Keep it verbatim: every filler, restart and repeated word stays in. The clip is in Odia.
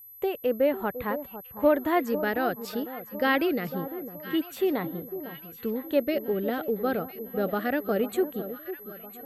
ମତେ ଏବେ ହଠାତ୍ ଖୋର୍ଦ୍ଧା ଯିବାର ଅଛି, ଗାଡ଼ି ନାହିଁ, କିଛି ନାହିଁ, ତୁ କେବେ ଓଲା ଉବର ବ୍ୟବହାର କରିଛୁ କି?